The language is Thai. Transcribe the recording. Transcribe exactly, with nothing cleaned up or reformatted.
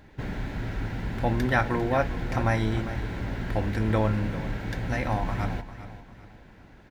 ผมอยากรู้ว่าทำไมผมถึงโดนไล่ออกอะครับ